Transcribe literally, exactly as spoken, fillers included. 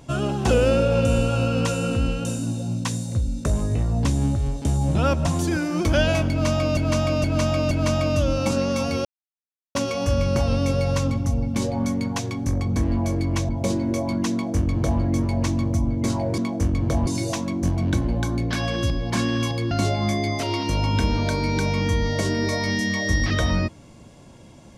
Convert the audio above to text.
Up to heaven.